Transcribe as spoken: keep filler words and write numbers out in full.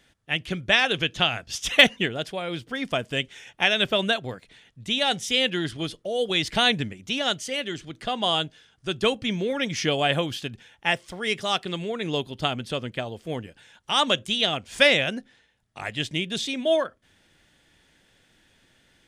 and combative at times tenure. That's why I was brief, I think, at N F L Network. Deion Sanders was always kind to me. Deion Sanders would come on the Dopey Morning Show I hosted at three o'clock in the morning local time in Southern California. I'm a Deion fan. I just need to see more.